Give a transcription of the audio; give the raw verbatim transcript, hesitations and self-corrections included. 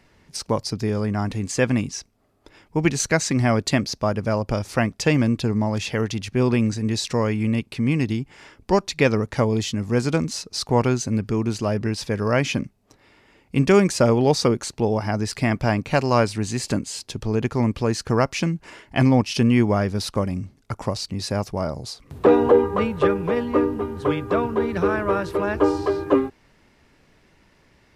squats of the early nineteen seventies. We'll be discussing how attempts by developer Frank Thiemann to demolish heritage buildings and destroy a unique community brought together a coalition of residents, squatters and the Builders Labourers Federation. In doing so, we'll also explore how this campaign catalysed resistance to political and police corruption and launched a new wave of squatting across New South Wales. Don't need your millions, we don't need high-rise flats.